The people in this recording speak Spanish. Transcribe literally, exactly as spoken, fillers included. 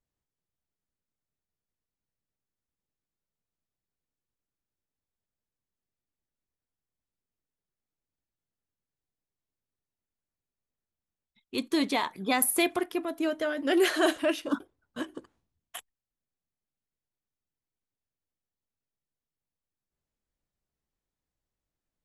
Y tú ya, ya sé por qué motivo te abandonaron.